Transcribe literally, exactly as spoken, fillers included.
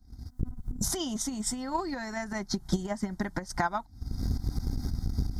Sí, sí, sí, uy, yo desde chiquilla siempre pescaba.